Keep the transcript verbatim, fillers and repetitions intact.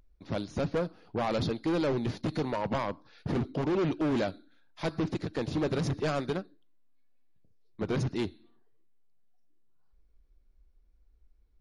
فلسفة. وعلشان كده لو نفتكر مع بعض في القرون الأولى، حد يفتكر كان في مدرسة إيه عندنا؟ مدرسة إيه؟